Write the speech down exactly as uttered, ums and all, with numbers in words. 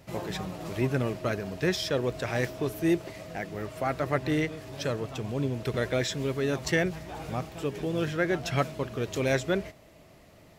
Location reasonable প্রাইজের মধ্যে সর্বোচ্চ হাই এক্সক্লুসিভ একবার ফাটাফাটি সর্বোচ্চ মণিমুগ্ধকর কালেকশনগুলো পেয়ে যাচ্ছেন মাত্র পনেরোশো টাকায়। ঝটপট করে চলে আসবেন।